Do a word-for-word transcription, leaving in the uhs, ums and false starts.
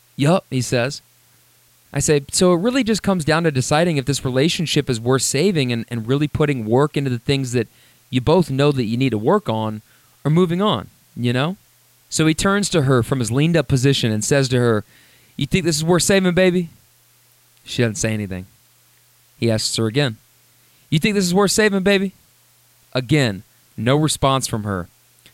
Yup, he says. I say, so it really just comes down to deciding if this relationship is worth saving and, and really putting work into the things that you both know that you need to work on, or moving on, you know? So he turns to her from his leaned up position and says to her, you think this is worth saving, baby? She doesn't say anything. He asks her again, you think this is worth saving, baby? Again, no response from her.